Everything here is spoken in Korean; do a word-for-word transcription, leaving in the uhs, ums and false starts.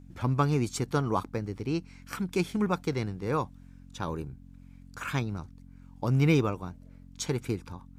변방에 위치했던 락밴드들이 함께 힘을 받게 되는데요. 자우림, 크라잉넛, 언니네 이발관, 체리필터,